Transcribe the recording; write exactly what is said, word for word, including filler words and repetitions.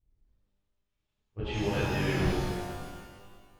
what you want to do